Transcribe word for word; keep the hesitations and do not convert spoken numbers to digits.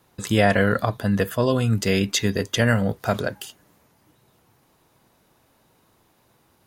The theatre opened the following day to the general public.